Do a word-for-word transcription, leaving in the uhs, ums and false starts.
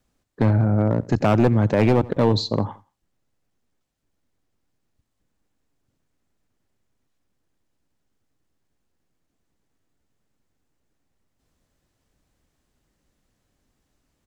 ك- تتعلمها هتعجبك أوي الصراحة.